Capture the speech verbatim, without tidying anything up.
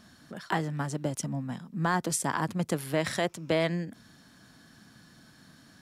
אז מה זה בעצם אומר? מה את עושה? את מתווכת בין